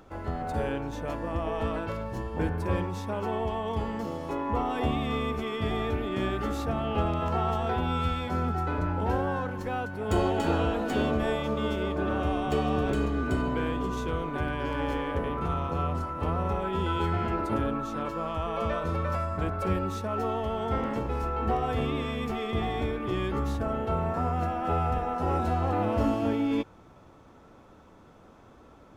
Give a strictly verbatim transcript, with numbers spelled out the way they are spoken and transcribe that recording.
תן שבת ותן שלום בעיר ירושלים, אור גדול הנה נדלק באישוני העין. תן שבת ותן שלום בעיר ירושלים.